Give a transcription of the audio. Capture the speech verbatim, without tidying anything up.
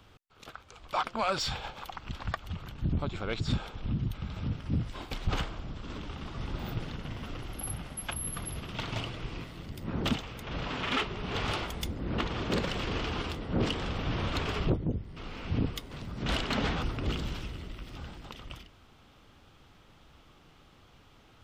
Packen wir es. Halt, ich fahr rechts.